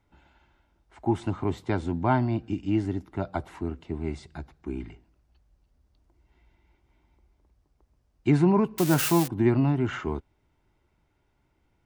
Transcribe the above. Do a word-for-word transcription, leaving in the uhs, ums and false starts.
вкусно хрустя зубами и изредка отфыркиваясь от пыли. Изумруд подошел к дверной решетке.